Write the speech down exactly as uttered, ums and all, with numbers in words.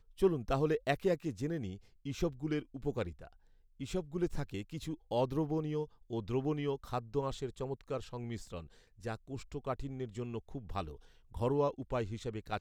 চলুন তাহলে একে একে জেনে নিই ইসবগুলের উপকারিতা। ইসবগুলে থাকে কিছু অদ্রবণীয় ও দ্রবণীয় খাদ্য আঁশের চমৎকার সংমিশ্রণ, যা কোষ্ঠকাঠিন্যের জন্য খুব ভালো, ঘরোয়া উপায় হিসেবে কাজ